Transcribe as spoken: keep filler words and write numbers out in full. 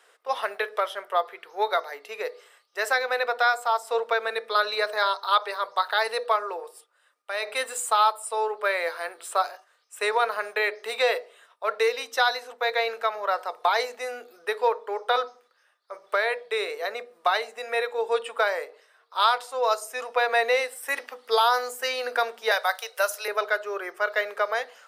तो hundred percent profit होगा भाई, ठीक है। जैसा कि मैंने बताया सात सौ रुपये मैंने प्लान लिया था, आप यहाँ बाकायदे पढ़ लो पैकेज सात सौ रुपये सेवन हंड्रेड, ठीक है। और डेली चालीस रुपये का इनकम हो रहा था। बाईस दिन देखो टोटल पेड डे यानी बाईस दिन मेरे को हो चुका है। आठ सौ अस्सी रुपये मैंने सिर्फ प्लान से इनकम किया है। बाकी दस लेवल का जो रेफर का इनकम है